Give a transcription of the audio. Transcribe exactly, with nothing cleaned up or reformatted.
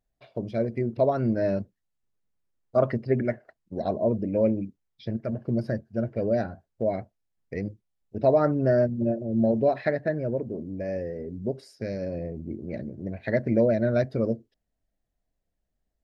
ومش عارف ايه. وطبعا آه، حركه رجلك على الارض اللي هو ال- عشان انت ممكن مثلا تدرك واقع تقع، فاهم. وطبعا آه، موضوع حاجه تانية برضو ال- البوكس، آه، يعني من الحاجات اللي هو، يعني انا لعبت رياضات